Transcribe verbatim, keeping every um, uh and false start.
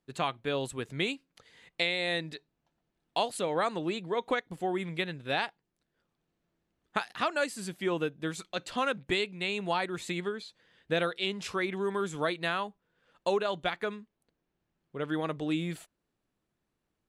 to talk Bills with me. And also around the league, real quick, before we even get into that, how, how nice does it feel that there's a ton of big name wide receivers that are in trade rumors right now? Odell Beckham, whatever you want to believe,